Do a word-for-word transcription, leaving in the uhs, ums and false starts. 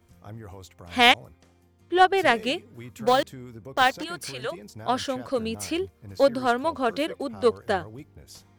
I'm your host, Brian হ্যাঁ বিপ্লবের আগে বল পার্টিও ছিল অসংখ্য মিছিল ও ধর্মঘটের উদ্যোক্তা